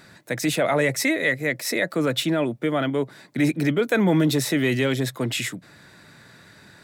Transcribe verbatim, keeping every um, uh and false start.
Tak jsi šel, ale jak jsi, jak, jak jsi jako začínal u piva, nebo kdy, kdy byl ten moment, že jsi věděl, že skončíš u